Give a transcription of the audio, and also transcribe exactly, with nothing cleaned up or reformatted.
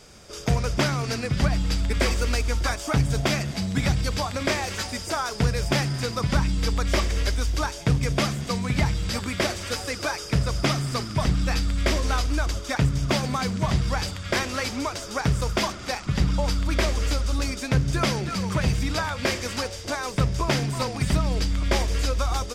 On the ground and it wet, the days of making fat tracks again. We got your partner Majesty tied with his head to the back of a truck. If it's flat, you'll get bust, don't react, you'll be dust. Just stay back, it's a plus, so fuck that. Pull out enough gas, call my rough rap, and lay much rap, so fuck that. Off we go to the Legion of Doom. Crazy loud niggas with pounds of boom, so we zoom off to the other.